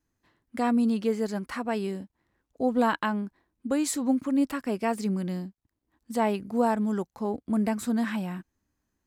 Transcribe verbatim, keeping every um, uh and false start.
गामिनि गेजेरजों थाबायो, अब्ला आं बै सुबुंफोरनि थाखाय गाज्रि मोनो, जाय गुवार मुलुगखौ मोनदांस'नो हाया।